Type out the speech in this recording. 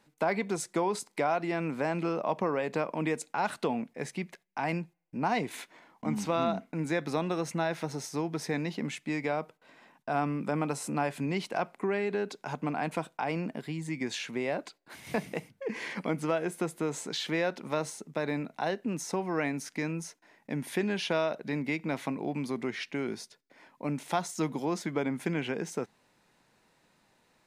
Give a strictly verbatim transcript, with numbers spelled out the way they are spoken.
Da gibt es Ghost, Guardian, Vandal, Operator und jetzt Achtung, es gibt ein Knife. Und mhm. zwar ein sehr besonderes Knife, was es so bisher nicht im Spiel gab. Ähm, wenn man das Knife nicht upgradet, hat man einfach ein riesiges Schwert. Und zwar ist das das Schwert, was bei den alten Sovereign-Skins im Finisher den Gegner von oben so durchstößt. Und fast so groß wie bei dem Finisher ist das.